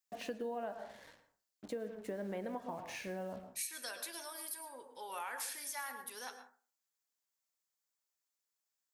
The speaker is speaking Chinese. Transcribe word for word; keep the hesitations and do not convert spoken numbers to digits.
吃多了就觉得没那么好吃了。是的，这个东西就偶尔吃一下，你觉得